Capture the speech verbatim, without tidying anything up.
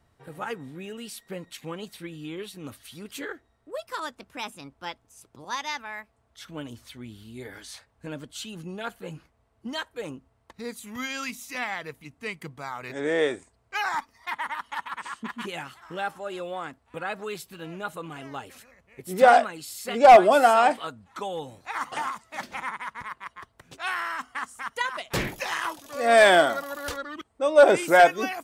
Have I really spent twenty-three years in the future? We call it the present, but splat-ever. twenty-three years, and I've achieved nothing. Nothing! It's really sad if you think about it. It is. Yeah, laugh all you want, but I've wasted enough of my life. It's you time got, I set you got one eye. a goal. Stop it! Yeah. Don't let her slap you.